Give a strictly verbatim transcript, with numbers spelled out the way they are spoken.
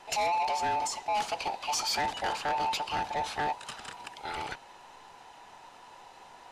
Two design a significant piece of software for venture capital firm. Uh,